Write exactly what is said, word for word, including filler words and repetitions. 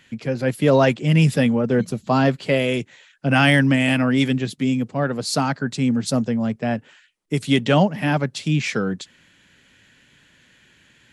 because I feel like anything, whether it's a five K, an Ironman, or even just being a part of a soccer team or something like that, if you don't have a t-shirt,